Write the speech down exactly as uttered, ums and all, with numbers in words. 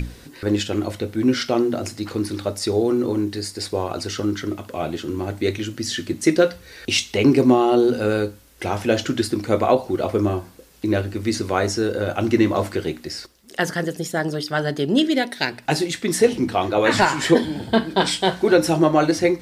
Wenn ich dann auf der Bühne stand, also die Konzentration und das, das war also schon, schon abartig und man hat wirklich ein bisschen gezittert. Ich denke mal, äh, klar, vielleicht tut es dem Körper auch gut, auch wenn man in einer gewissen Weise äh, angenehm aufgeregt ist. Also kannst du jetzt nicht sagen, so, ich war seitdem nie wieder krank? Also ich bin selten krank, aber ich, ich, ich, gut, dann sagen wir mal, das hängt